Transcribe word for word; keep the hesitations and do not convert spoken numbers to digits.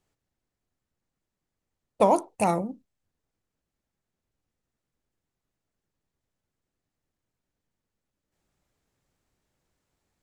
Total.